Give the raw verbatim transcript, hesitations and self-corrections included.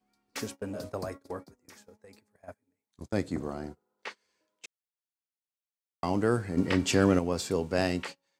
It's just been a delight to work with you, so thank you for having me. Well, thank you, Brian. Founder and, and chairman of Westfield Bank.